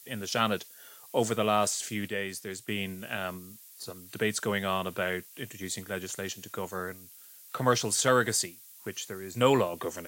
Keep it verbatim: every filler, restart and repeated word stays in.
in the Seanad over the last few days, there's been um, some debates going on about introducing legislation to govern commercial surrogacy, which there is no law governing.